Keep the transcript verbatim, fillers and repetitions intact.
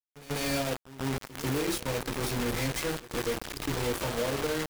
They uh, moved to Lee's, went up to visit New Hampshire, where the people were from Waterbury.